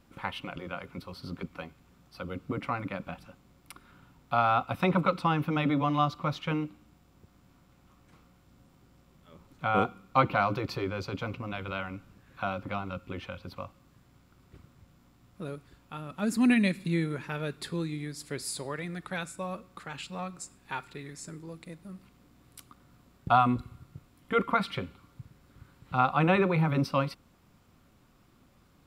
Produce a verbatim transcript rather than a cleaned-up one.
passionately that open source is a good thing. So we're, we're trying to get better. Uh, I think I've got time for maybe one last question. Uh, OK, I'll do two. There's a gentleman over there and uh, the guy in the blue shirt as well. Hello. Uh, I was wondering if you have a tool you use for sorting the crash, log crash logs after you symbol-locate them. Um, good question. Uh, I know that we have Insight.